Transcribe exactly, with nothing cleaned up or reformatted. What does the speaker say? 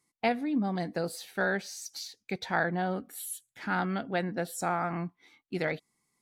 every moment, those first guitar notes come when the song, either I